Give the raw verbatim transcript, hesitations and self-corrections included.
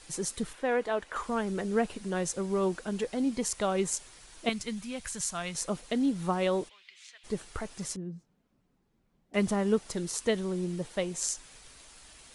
is to ferret out crime and recognize a rogue under any disguise and in the exercise of any vile or deceptive practices. And I looked him steadily in the face.